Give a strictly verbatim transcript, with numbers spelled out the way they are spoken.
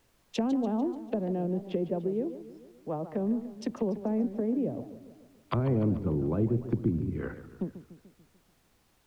John Wells, better known as J W, welcome to Cool Science Radio. I am delighted to be here.